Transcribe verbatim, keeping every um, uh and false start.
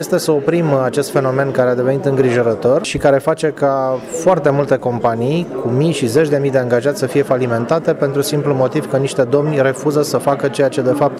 Este să oprim acest fenomen care a devenit îngrijorător și care face ca foarte multe companii cu mii și zeci de mii de angajați să fie falimentate pentru simplu motiv că niște domni refuză să facă ceea ce de fapt